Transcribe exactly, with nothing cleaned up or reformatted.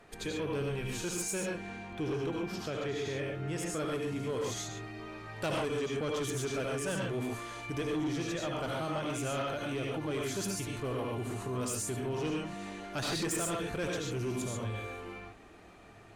Cię ode mnie wszyscy, którzy dopuszczacie się niesprawiedliwości. Tam będzie płacze zgrzytanie zębów, gdy ujrzycie Abrahama, Izaaka i Jakuba i wszystkich proroków w Królestwie Bożym, a siebie samych precz wyrzuconych.